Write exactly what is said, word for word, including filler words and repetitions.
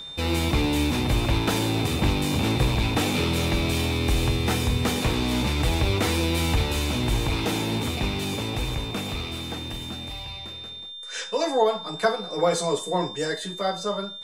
Hello everyone, I'm Kevin, otherwise known as Forum B X two five seven.